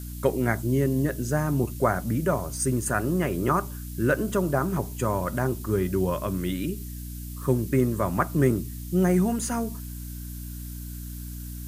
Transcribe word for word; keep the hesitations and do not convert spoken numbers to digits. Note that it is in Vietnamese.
cậu ngạc nhiên nhận ra một quả bí đỏ xinh xắn nhảy nhót lẫn trong đám học trò đang cười đùa ầm ĩ. Không tin vào mắt mình, ngày hôm sau,